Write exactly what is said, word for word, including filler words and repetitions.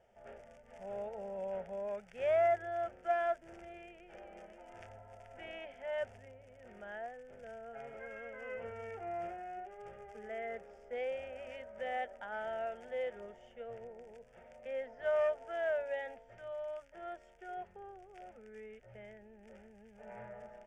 Forget about me, be happy, my love. Let's say that our little show is over, and so the story ends.